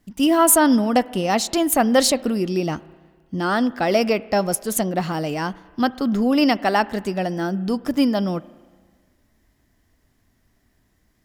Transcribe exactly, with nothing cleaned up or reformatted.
ಇತಿಹಾಸ ನೋಡಕ್ಕೆ ಅಷ್ಟೇನ್ ಸಂದರ್ಶಕರು ಇರ್ಲಿಲ್ಲ. ನಾನ್ ಕಳೆಗೆಟ್ಟ ವಸ್ತುಸಂಗ್ರಹಾಲಯ ಮತ್ತು ಧೂಳಿನ ಕಲಾಕೃತಿಗಳನ್ನ ದುಃಖದಿಂದ ನೋಡ್